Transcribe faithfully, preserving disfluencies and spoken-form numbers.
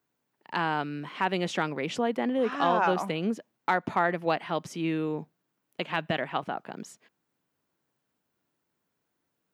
um, having a strong racial identity, like wow. all of those things are part of what helps you like have better health outcomes.